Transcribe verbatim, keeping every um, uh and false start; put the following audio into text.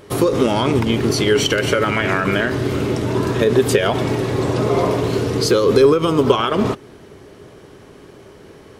Foot long, you can see her stretched out on my arm there, head to tail. So they live on the bottom.